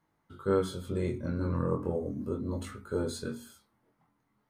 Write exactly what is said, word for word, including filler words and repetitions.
Recursively enumerable but not recursive.